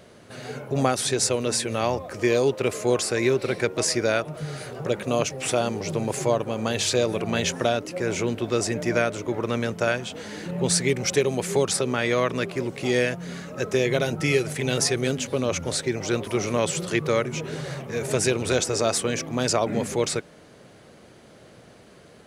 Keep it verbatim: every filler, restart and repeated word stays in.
Uma associação nacional que dê outra força e outra capacidade para que nós possamos, de uma forma mais célere, mais prática, junto das entidades governamentais, conseguirmos ter uma força maior naquilo que é até a garantia de financiamentos para nós conseguirmos, dentro dos nossos territórios, fazermos estas ações com mais alguma força.